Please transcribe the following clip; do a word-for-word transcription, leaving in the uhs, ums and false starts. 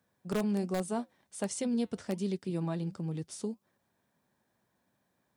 Огромные глаза совсем не подходили к ее маленькому лицу,